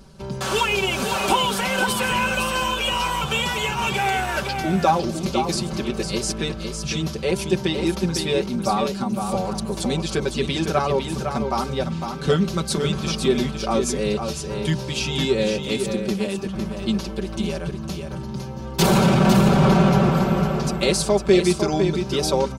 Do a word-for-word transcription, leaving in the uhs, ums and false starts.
Und auch auf der Gegenseite bei der S P scheint die F D P irgendwie im Wahlkampf vorzugehen. Zumindest wenn man die Bilder anschaut von der Kampagne, könnte man zumindest die Leute als äh, typische äh, F D P-Wähler interpretieren. Die S V P wiederum, die Sorte